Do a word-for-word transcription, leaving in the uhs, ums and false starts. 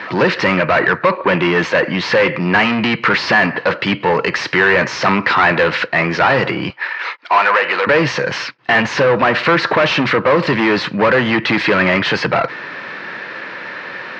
lifting about your book, Wendy, is that you say ninety percent of people experience some kind of anxiety on a regular basis. And so my first question for both of you is, what are you two feeling anxious about?